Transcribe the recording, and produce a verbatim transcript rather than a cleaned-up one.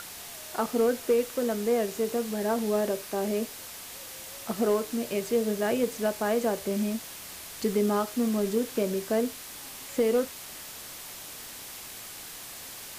अखरोट पेट को लंबे अरसे तक भरा हुआ रखता है। अखरोट में ऐसे ग़िज़ाई अज्जा पाए जाते हैं जो दिमाग में मौजूद केमिकल सेरो